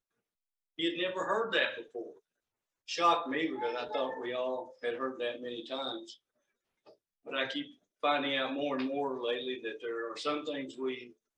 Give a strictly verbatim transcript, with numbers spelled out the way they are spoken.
He had never heard that before. Shocked me because I thought we all had heard that many times. But I keep finding out more and more lately that there are some things we